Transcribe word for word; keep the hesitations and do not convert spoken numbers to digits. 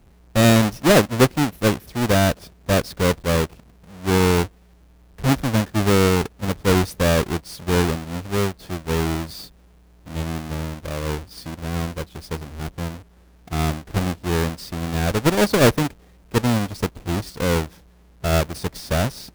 And yeah, looking like through that that scope, like you're coming from Vancouver in a place that it's very unusual to raise many million dollar seed round. That just doesn't happen. Um, coming here and seeing that, but also I think getting just a taste of uh, the success